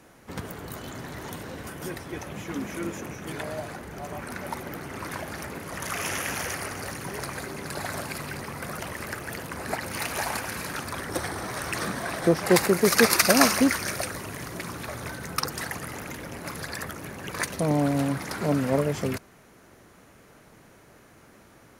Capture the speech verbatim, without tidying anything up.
Geç geç bir şey olmuş. Şöyle sok şuraya. Dur dur dur dur dur. Tamam dur. Tamam. On numara başladı.